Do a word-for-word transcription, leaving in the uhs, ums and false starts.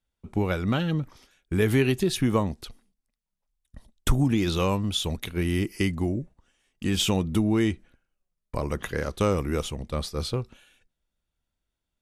pour elle-même la vérité suivante. Tous les hommes sont créés égaux, ils sont doués par le Créateur, lui à son temps c'était ça,